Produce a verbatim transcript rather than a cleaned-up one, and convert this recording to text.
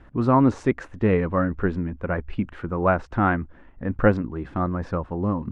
It was on the sixth day of our imprisonment that I peeped for the last time, and presently found myself alone.